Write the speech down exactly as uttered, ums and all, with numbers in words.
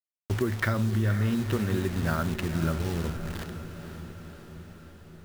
proprio il cambiamento nelle dinamiche di lavoro.